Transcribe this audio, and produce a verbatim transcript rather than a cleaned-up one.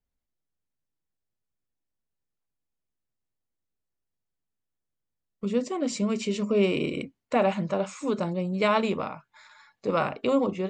我觉得这样的行为其实会带来很大的负担跟压力吧，对吧？因为我觉得